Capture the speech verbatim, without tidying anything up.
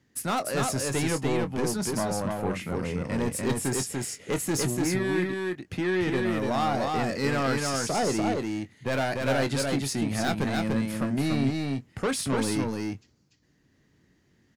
It's not, it's not a sustainable, sustainable business, business model, unfortunately. unfortunately. And it's it's, it's, it's this it's this, it's this weird, weird period, period in our life, in, in, in our, in our society, society that I that, that I just keep seeing happening. happening. And for me, me personally, personally